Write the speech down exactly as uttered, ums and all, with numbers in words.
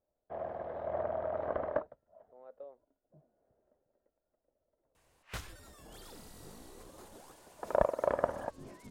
¿Cómo va todo?